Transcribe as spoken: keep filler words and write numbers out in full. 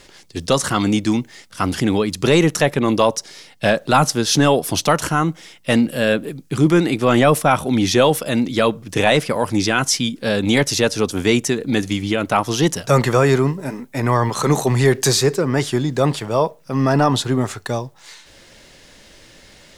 Dus dat gaan we niet doen. We gaan misschien nog wel iets breder trekken dan dat. Uh, laten we snel van start gaan. En uh, Ruben, ik wil aan jou vragen om jezelf en jouw bedrijf, jouw organisatie uh, neer te zetten, zodat we weten met wie we hier aan tafel zitten. Dankjewel Jeroen. En enorm genoeg om hier te zitten met jullie. Dankjewel. Uh, mijn naam is Ruben Verkuil.